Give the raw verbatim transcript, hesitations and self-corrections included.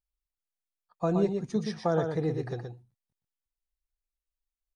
Aniyek biçûk ji xwe re kirê dikin.